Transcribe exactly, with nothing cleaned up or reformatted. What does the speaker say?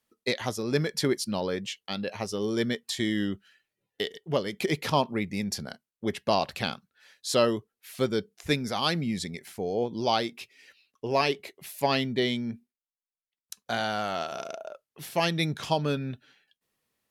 it has a limit to its knowledge, and it has a limit to it, well, it, it can't read the internet, which Bard can. So for the things I'm using it for, like like finding uh, finding common